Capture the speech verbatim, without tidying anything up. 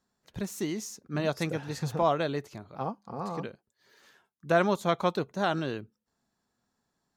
Precis, men jag tänker att vi ska spara det lite kanske. Ja, ja. Tycker du? Däremot så har jag kollat upp det här nu.